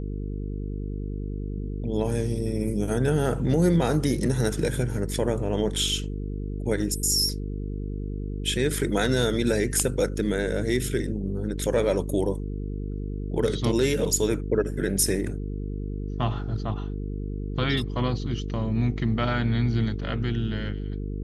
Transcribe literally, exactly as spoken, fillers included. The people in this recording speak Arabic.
والله يعني أنا مهم عندي إن إحنا في الآخر هنتفرج على ماتش كويس. مش هيفرق معانا مين اللي هيكسب قد ما هيفرق إن هنتفرج على كورة كورة إيطالية بالظبط. قصاد الكورة الفرنسية. صح صح. طيب خلاص قشطة، ممكن بقى ننزل نتقابل